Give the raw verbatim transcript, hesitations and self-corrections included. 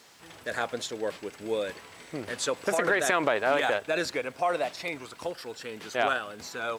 that happens to work with wood. Hmm. And so part That's a great soundbite. I like yeah, that. That is good. And part of that change was a cultural change as yeah. well. And so